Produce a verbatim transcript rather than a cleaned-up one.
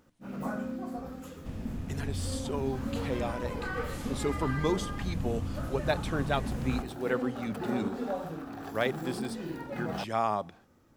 And that is so chaotic. And so for most people, what that turns out to be is whatever you do, right? This is your job.